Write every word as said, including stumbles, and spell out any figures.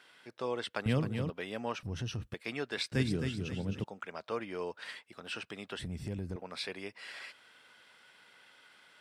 sector español, español, cuando veíamos pues esos pequeños destellos, destellos de momento con crematorio y con esos pinitos iniciales de alguna serie,